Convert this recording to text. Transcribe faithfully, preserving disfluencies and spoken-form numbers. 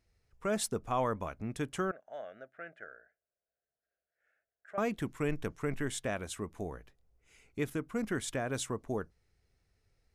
Press the power button to turn on the printer. Try to print a printer status report. If the printer status report